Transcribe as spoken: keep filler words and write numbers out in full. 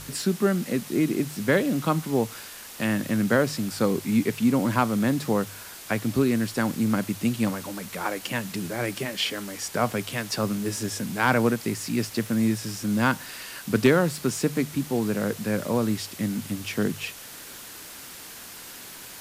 It's super, it, it, it's very uncomfortable and, and embarrassing. So you, if you don't have a mentor, I completely understand what you might be thinking. I'm like, oh my God, I can't do that. I can't share my stuff. I can't tell them this, this, and that. Or what if they see us differently, this, this, and that? But there are specific people that are, that, or at least in, in church,